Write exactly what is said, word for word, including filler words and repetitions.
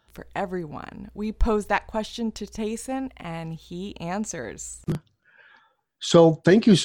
for everyone? We posed that question to Tayson, and he answers. So thank you